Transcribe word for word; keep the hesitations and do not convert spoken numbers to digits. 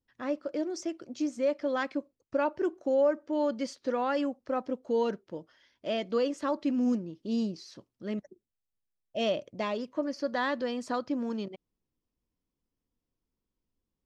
Ai, co eu não sei co dizer aquilo lá que o próprio corpo destrói o próprio corpo. É doença autoimune, isso, lembrei. É, daí começou a dar doença autoimune, né.